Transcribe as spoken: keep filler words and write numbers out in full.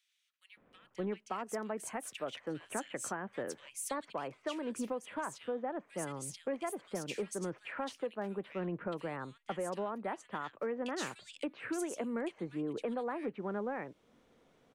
when you're bogged down by textbooks and structure classes. That's why so many people trust Rosetta Stone. Rosetta Stone is the most trusted language learning program, available on desktop or as an app. It truly immerses you in the language you want to learn.